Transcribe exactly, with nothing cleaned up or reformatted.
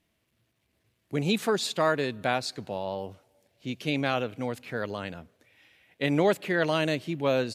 When he first started basketball, he came out of North Carolina. In North Carolina, he was